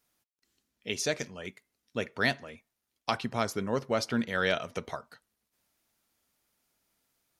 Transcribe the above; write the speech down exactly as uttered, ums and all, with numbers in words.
A second lake, Lake Brantley, occupies the northwestern area of the park.